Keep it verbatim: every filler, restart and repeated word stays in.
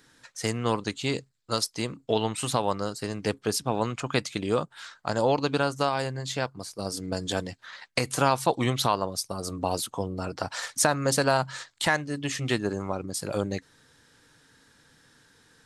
senin oradaki nasıl diyeyim olumsuz havanı, senin depresif havanı çok etkiliyor. Hani orada biraz daha ailenin şey yapması lazım bence, hani etrafa uyum sağlaması lazım bazı konularda. Sen mesela kendi düşüncelerin var mesela, örnek